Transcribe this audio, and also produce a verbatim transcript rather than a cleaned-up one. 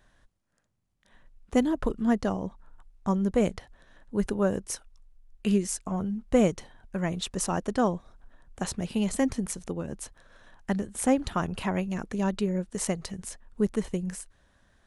Then I put my doll on the bed, with the words, "is on bed," arranged beside the doll, thus making a sentence of the words, and at the same time carrying out the idea of the sentence with the things